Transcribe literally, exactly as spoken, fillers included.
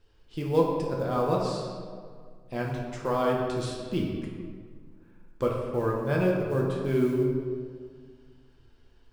He looked at Alice and tried to speak, but for a minute or two